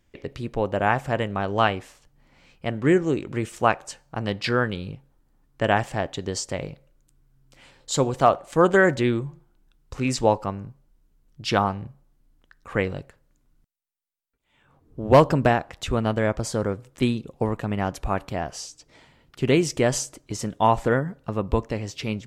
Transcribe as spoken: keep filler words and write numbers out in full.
the people that I've had in my life and really reflect on the journey that I've had to this day. So without further ado, please welcome John Kralik. Welcome back to another episode of the Overcoming Odds podcast. Today's guest is an author of a book that has changed